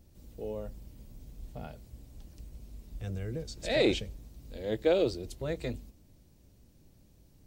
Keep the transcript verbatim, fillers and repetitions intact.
four, five. And there it is. It's hey, flashing. There it goes. It's blinking.